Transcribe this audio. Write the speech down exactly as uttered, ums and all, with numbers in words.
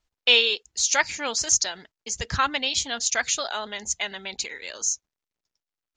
A "structural system" is the combination of structural elements and their materials.